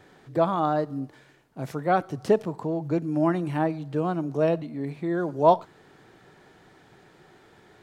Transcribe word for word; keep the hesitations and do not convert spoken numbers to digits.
God, and I forgot the typical, good morning, how you doing? I'm glad that you're here. Welcome.